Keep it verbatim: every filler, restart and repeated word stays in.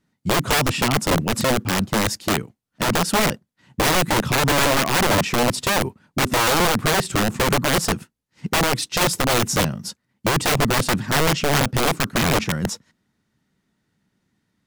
You call the shots on What's in Your Podcast queue. And guess what? Now you can call them on your auto insurance too with the lower price tool from Progressive. It works just the way it sounds. You tell Progressive how much you want to pay for car insurance,